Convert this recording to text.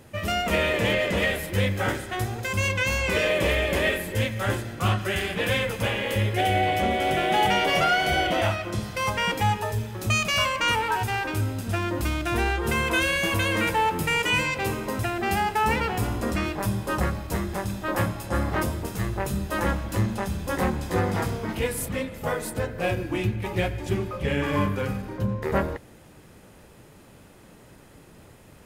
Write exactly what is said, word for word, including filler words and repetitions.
It's me first. It's me first, my pretty little baby. Kiss me first and then we can get together.